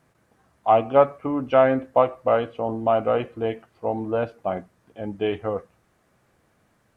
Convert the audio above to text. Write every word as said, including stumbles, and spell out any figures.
I got two giant bug bites on my right leg from last night and they hurt.